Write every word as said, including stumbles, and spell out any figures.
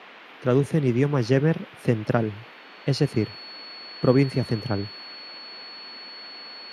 Traduce en idioma jemer "central", es decir, provincia central.